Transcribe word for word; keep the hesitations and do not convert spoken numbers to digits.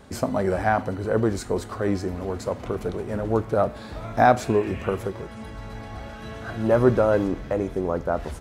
Something like that happened because everybody just goes crazy when it works out perfectly, and it worked out absolutely perfectly. I've never done anything like that before.